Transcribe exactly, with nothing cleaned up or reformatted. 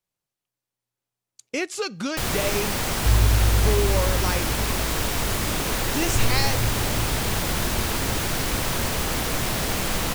It's a good day for, like, this had